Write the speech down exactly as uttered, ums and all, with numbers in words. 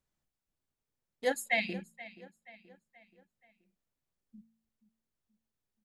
Eu sei.